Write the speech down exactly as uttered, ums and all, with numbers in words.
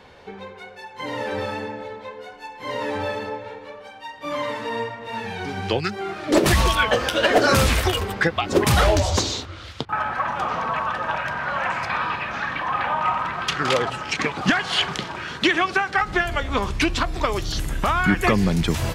너는? 그래 맞아. 야 씨! 네 형사 깡패 막 이거 주 참고 가고 씨. 아, 육감 만족.